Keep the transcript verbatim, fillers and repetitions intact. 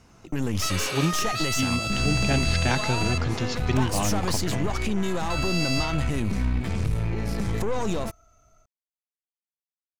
Releases. Und die Atomkernstärkere könnte es Binnenbahnkopplung.